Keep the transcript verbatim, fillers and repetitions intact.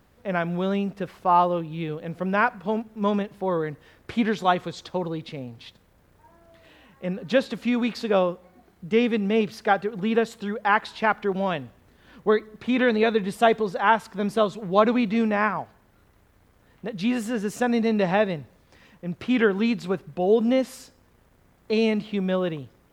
and I'm willing to follow you. And from that po- moment forward, Peter's life was totally changed. And just a few weeks ago, David Mapes got to lead us through Acts chapter one, where Peter and the other disciples ask themselves, what do we do now? That Jesus is ascending into heaven, and Peter leads with boldness and humility.